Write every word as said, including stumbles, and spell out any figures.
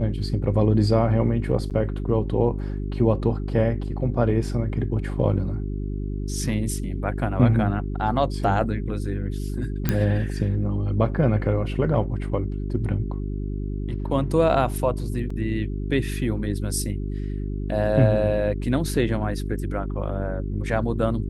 assim, para valorizar realmente o aspecto que o autor, que o ator quer que compareça naquele portfólio, né? Sim, sim, bacana, Uhum. bacana. Anotado, inclusive. É, sim, não, é bacana, cara. Eu acho legal o portfólio preto e branco. E quanto a, a fotos de, de perfil mesmo, assim, Uhum. é, que não sejam mais preto e branco, é, já mudando um